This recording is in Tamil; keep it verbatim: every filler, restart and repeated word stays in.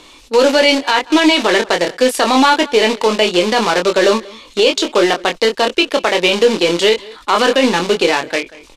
ஒருவரின் ஆத்மனை வளர்ப்பதற்கு சமமாக திறன் கொண்ட எந்த மரபுகளும் ஏற்றுக்கொள்ளப்பட்டு கற்பிக்கப்பட வேண்டும் என்று அவர்கள் நம்புகிறார்கள்.